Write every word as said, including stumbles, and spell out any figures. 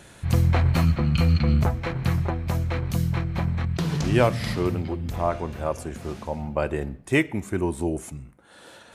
Ja, schönen guten Tag und herzlich willkommen bei den Thekenphilosophen.